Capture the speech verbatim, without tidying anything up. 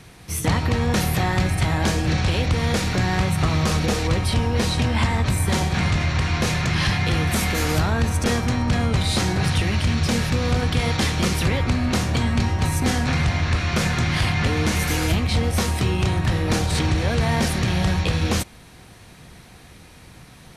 Sacrificed how you paid the price, all the words you wish you had said. It's the lost of emotions, drinking to forget. It's written in snow. It's the anxious fear, purging your last meal. It's